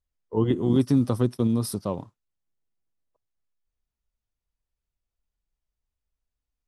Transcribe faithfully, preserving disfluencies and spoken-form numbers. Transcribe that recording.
وجي- وجيت انطفيت في النص طبعا.